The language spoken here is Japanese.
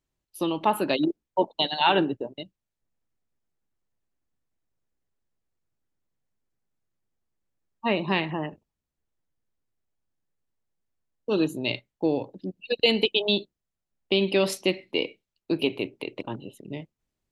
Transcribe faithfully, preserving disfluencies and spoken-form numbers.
そのパスが有効みたいなのがあるんですよね。はいはいはい。そうですね。こう、重点的に勉強してって、受けてってって感じですよね。